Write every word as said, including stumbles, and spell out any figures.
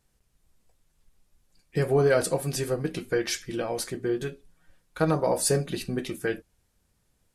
Er wurde als offensiver Mittelfeldspieler ausgebildet, kann aber auf sämtlichen Mittelfeldpositionen